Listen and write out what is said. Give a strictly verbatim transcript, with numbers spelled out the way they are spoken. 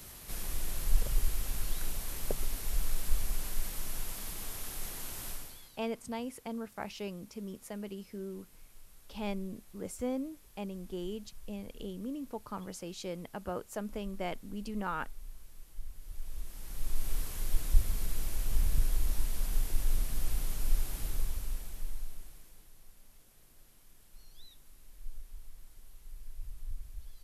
And it's nice and refreshing to meet somebody who can listen and engage in a meaningful conversation about something that we do not.